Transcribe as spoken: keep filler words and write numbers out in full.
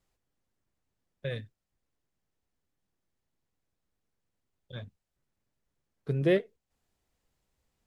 네, 네. 근데